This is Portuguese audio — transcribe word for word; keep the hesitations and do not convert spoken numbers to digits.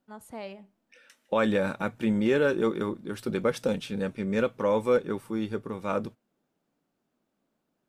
na C E A? Olha, a primeira, eu, eu, eu estudei bastante, né? A primeira prova eu fui reprovado